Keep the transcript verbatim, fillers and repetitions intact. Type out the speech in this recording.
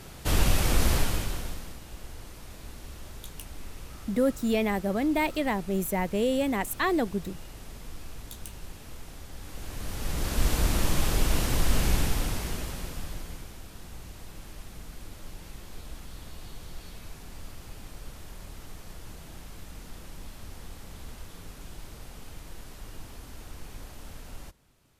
Doki yana gaban da'ira mai zagaye yana tsala gudu.